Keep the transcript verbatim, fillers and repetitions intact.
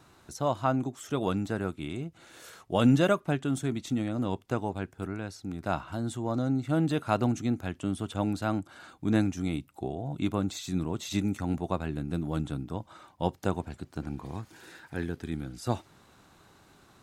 한국수력 원자력이 원자력 발전소에 미친 영향은 없다고 발표를 했습니다. 한수원은 현재 가동 중인 발전소 정상 운행 중에 있고 이번 지진으로 지진 경보가 발령된 원전도 없다고 밝혔다는 것 알려드리면서